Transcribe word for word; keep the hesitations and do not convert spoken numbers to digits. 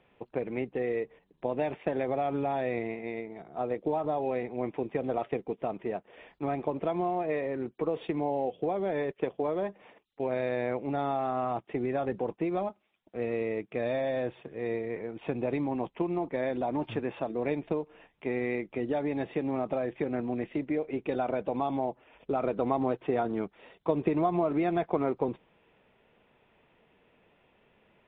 os permite poder celebrarla en, en adecuada o en, o en función de las circunstancias. Nos encontramos el próximo jueves, este jueves, pues una actividad deportiva eh, que es eh, el senderismo nocturno, que es la Noche de San Lorenzo, que, que ya viene siendo una tradición en el municipio y que la retomamos, la retomamos este año. Continuamos el viernes con el